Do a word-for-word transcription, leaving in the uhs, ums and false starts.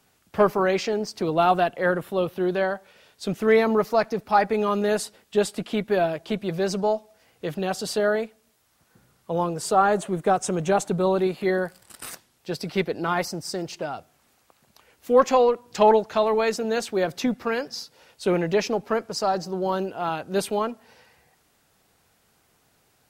perforations to allow that air to flow through there. Some three M reflective piping on this just to keep, uh, keep you visible if necessary. Along the sides, we've got some adjustability here just to keep it nice and cinched up. Four total, total colorways in this. We have two prints, so an additional print besides the one, uh, this one.